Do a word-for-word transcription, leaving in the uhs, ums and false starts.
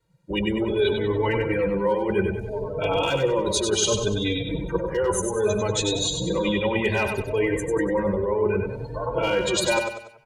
we knew that we were going to be on the road, and uh, I don't know if it's there was something you, you prepare for as much as, you know, you know you have to play your forty-one on the road, and uh, it just happened.